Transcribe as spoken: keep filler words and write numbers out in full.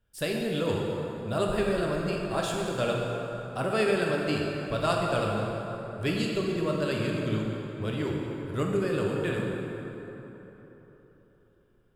సైన్యంలో నలభై వేల మంది అశ్విక దళం, అరవై వేల మంది పదాతి దళము, వెయ్యి తొమ్మిది వందల ఏనుగులు మరియు రెండు వేల ఒంటెలు